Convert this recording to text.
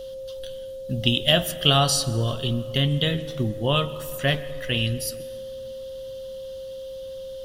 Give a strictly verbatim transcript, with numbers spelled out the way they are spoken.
The F-class were intended to work freight trains.